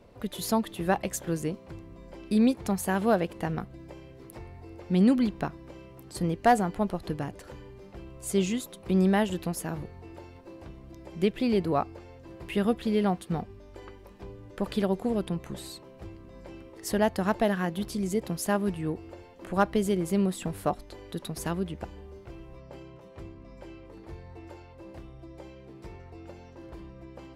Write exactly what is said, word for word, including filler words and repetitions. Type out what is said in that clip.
que tu sens que tu vas exploser, imite ton cerveau avec ta main. Mais n'oublie pas, ce n'est pas un point pour te battre. C'est juste une image de ton cerveau. Déplie les doigts, puis replie-les lentement pour qu'ils recouvrent ton pouce. Cela te rappellera d'utiliser ton cerveau du haut pour apaiser les émotions fortes de ton cerveau du bas.